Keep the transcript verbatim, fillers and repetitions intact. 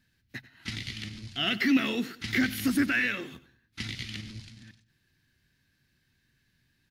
悪魔を復活させたよ。